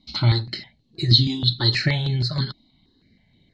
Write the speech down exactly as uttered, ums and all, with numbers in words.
Tank is used by trains on